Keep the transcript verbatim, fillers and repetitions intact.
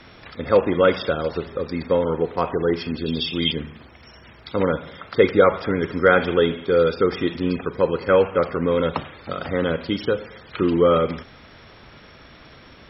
and healthy lifestyles of, of these vulnerable populations in this region. I want to take the opportunity to congratulate uh, Associate Dean for Public Health, Doctor Mona uh, Hanna-Attisha, who um,